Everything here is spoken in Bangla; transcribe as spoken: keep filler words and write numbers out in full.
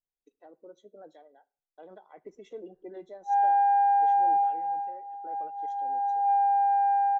খেয়াল করেছে কিনা জানি না, তারা কিন্তু আর্টিফিশিয়াল ইন্টেলিজেন্সটা এই সকল গাড়ির মধ্যে অ্যাপ্লাই করার চেষ্টা করছে।